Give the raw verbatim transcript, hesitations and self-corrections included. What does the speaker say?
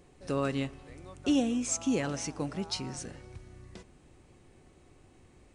História, e eis que ela se concretiza.